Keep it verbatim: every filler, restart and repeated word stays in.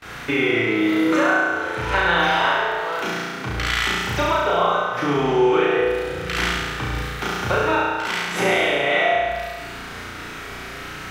시작! 하나, 조금만 더, 둘, 마지막, 셋.